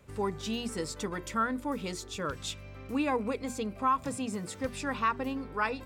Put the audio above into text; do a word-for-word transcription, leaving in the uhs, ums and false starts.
for Jesus to return for His church. We are witnessing prophecies in Scripture happening right